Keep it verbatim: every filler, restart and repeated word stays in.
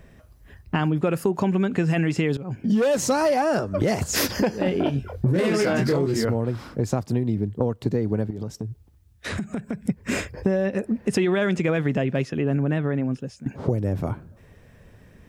And we've got a full complement because Henry's here as well. Yes, I am. Yes. Hey. Ready to go this morning, this afternoon even, or today, whenever you're listening. uh, so you're raring to go every day, basically, then, whenever anyone's listening. Whenever.